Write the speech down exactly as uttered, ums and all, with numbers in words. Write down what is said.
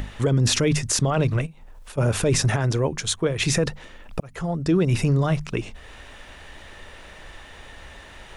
remonstrated smilingly, for her face and hands are ultra square. She said, "But I can't do anything lightly."